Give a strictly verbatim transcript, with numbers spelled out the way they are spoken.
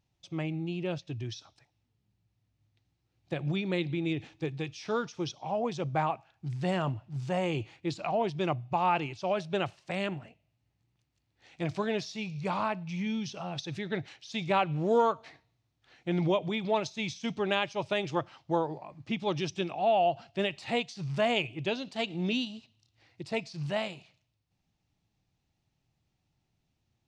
may need us to do something. That we may be needed. That the church was always about them, they. It's always been a body. It's always been a family. And if we're going to see God use us, if you're going to see God work in what we want to see, supernatural things where, where people are just in awe, then it takes they. It doesn't take me. It takes they.